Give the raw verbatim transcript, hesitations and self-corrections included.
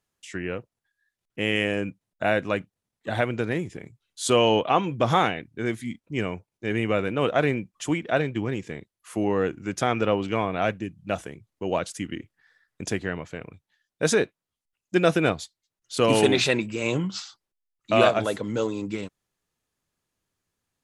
up, and I like I haven't done anything. So I'm behind. And if you, you know, if anybody that knows, I didn't tweet, I didn't do anything for the time that I was gone. I did nothing but watch T V and take care of my family. That's it. Did nothing else. So you finish any games? You uh, have like a million games.